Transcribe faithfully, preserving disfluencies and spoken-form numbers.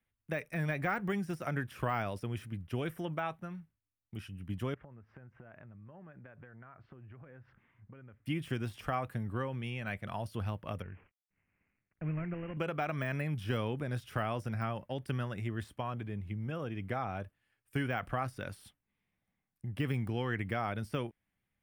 that and that God brings us under trials, and we should be joyful about them. We should be joyful in the sense that in the moment that they're not so joyous, but in the future, this trial can grow me and I can also help others. And we learned a little bit about a man named Job and his trials and how ultimately he responded in humility to God through that process, giving glory to God. And so